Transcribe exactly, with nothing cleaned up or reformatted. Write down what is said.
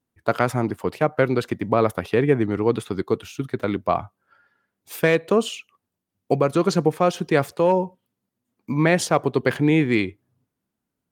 Τα κάσαναν τη φωτιά, παίρνοντας και την μπάλα στα χέρια, δημιουργώντας το δικό του σουτ κτλ. Φέτος, ο Μπαρτζόκας αποφάσισε ότι αυτό μέσα από το παιχνίδι